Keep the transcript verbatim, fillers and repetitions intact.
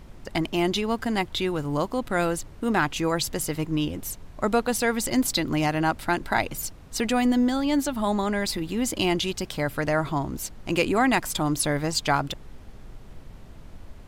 And Angie will connect you with local pros who match your specific needs. Or book a service instantly at an upfront price. So join the millions of homeowners who use Angie to care for their homes and get your next home service job done.